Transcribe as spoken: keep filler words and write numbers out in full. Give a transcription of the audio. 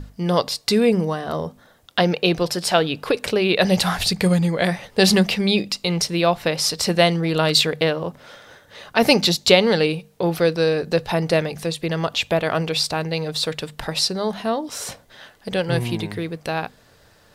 not doing well, I'm able to tell you quickly and I don't have to go anywhere. There's no commute into the office to then realise you're ill. I think just generally over the, the pandemic, there's been a much better understanding of sort of personal health. I don't know mm. if you'd agree with that.